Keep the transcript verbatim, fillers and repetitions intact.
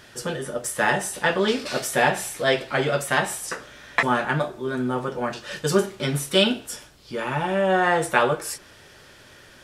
This one is Obsessed, I believe. Obsessed. Like, are you obsessed? One, I'm in love with orange. This was Instinct. Yes, that looks